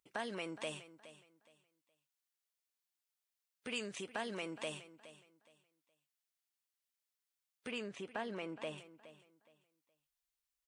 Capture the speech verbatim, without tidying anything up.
Principalmente. Principalmente. Principalmente.